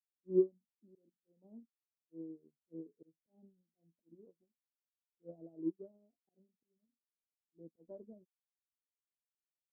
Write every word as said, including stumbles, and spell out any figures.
Y el, y el tema eh, eh, es tan, tan curioso que a la Liga Argentina le toca organizar